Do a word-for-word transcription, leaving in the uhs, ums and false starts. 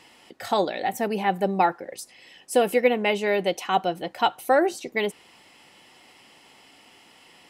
color. That's why we have the markers. So if you're going to measure the top of the cup first, you're going to